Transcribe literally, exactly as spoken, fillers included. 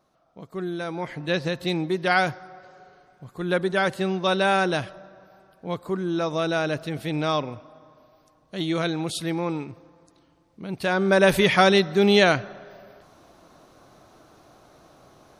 وكل محدثة بدعة وكل بدعة ضلالة وكل ضلالة في النار. أيها المسلمون، من تأمل في حال الدنيا